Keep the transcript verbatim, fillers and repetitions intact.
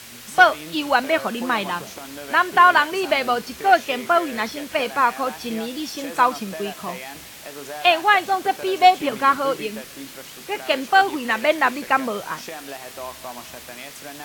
报伊原要互你卖人。南投人你卖无一个健保费，若省八百块，一年你省九千几块。哎，我迄种这比买票较好用，这健保费若免纳，你敢无爱？